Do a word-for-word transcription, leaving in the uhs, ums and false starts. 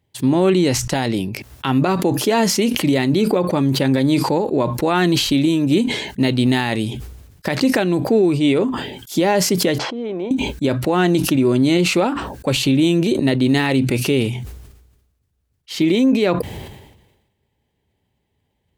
moli ya sterling, ambapo kiasi kiliandikwa kwa mchanganyiko wa pwani, shilingi na dinari. Katika nukuu hiyo, kiasi cha chini ya pwani kilionyeshwa kwa shilingi na dinari pekee. Shilingi ya